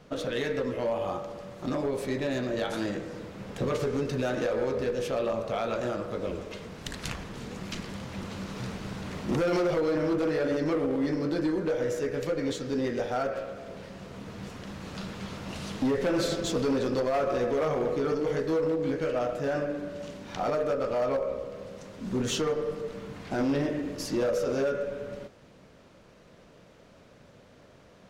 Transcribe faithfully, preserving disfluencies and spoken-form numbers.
شرعية محوها أنا وفيرين يعني تبرت بنت اللي أنا أودي إن شاء الله تعالى أنا كقلب مثل ما هو المدن يعني يمروا المدن يقول حيسك الفرق السوداني اللحاد يكن السوداني جندوبات يقولها وكيلود واحد دور مقبل كقاتين حالات دقالة بلشو أمني سياسات